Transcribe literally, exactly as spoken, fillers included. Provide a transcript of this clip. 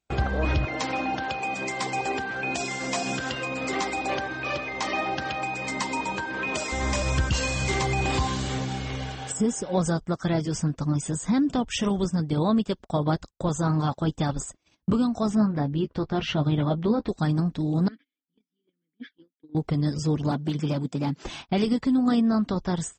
Siz Ozodlik radiosini tinglaysiz ham topshirig'imizni davom etib Qobat Qozonga qaytamiz. Bugun Qozonda buyuk tatar shoiri Abdulla To'qayning tug'ini yuz yigirma besh yil to'lov kuni zo'rlab belgilab o'tilgan. Haligi kun o'ng'ayindan Tatariston